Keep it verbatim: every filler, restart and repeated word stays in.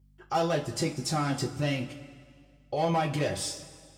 I'd like to take the time to thank all my guests